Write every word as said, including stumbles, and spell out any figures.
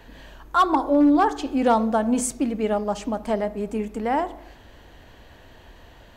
Amma onlar ki, İranda nisbi liberallaşma tələb edirdilər,